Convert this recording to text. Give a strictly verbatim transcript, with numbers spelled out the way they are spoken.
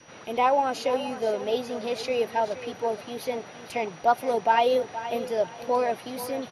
And I want to show you the amazing history of how the people of Houston turned Buffalo Bayou into the Port of Houston.